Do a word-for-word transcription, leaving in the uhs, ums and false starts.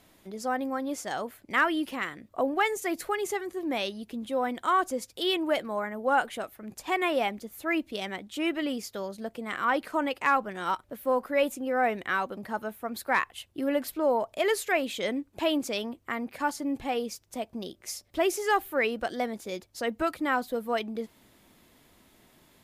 and designing one yourself? Now you can. On Wednesday twenty-seventh of May, you can join artist Ian Whitmore in a workshop from ten a m to three p m at Jubilee Stores looking at iconic album art before creating your own album cover from scratch. You will explore illustration, painting and cut and paste techniques. Places are free but limited, so book now to avoid